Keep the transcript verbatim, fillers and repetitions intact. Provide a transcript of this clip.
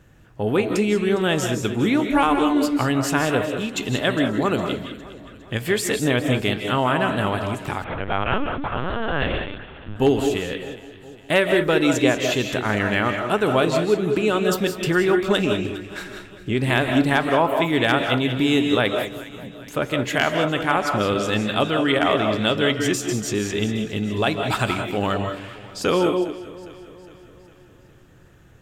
Well, wait until you realize that the real problems are inside of each and every one of you. If you're sitting there thinking, oh, I don't know what he's talking about, I'm fine. Bullshit. Everybody's got shit to iron out, otherwise you wouldn't be on this material plane. You'd have you'd have it all figured out, and you'd be like fucking traveling the cosmos and other realities and other existences in, in light body form. So